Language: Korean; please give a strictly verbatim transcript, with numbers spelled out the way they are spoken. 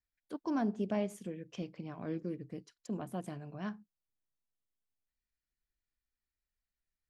조그만 디바이스로 이렇게 그냥 얼굴 이렇게 촉촉 마사지 하는 거야?